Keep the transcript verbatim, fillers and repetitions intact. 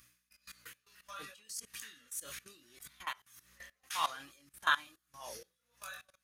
A juicy piece of meat hath fallen in thine bowl.